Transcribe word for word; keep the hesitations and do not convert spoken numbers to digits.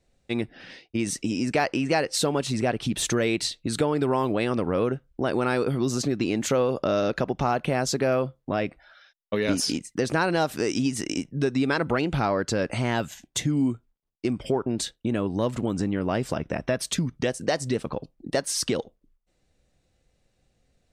He's he's got he's got it so much he's got to keep straight. He's going the wrong way on the road. Like when I was listening to the intro uh, a couple podcasts ago, like oh yes, he, he's, there's not enough. He's the the amount of brain power to have two important, you know, loved ones in your life like that. That's too that's that's difficult. That's skill.